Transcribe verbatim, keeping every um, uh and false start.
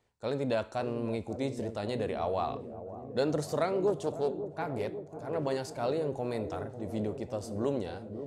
kalian tidak akan mengikuti ceritanya dari awal. Dan terus terang gue cukup kaget karena banyak sekali yang komentar di video kita sebelumnya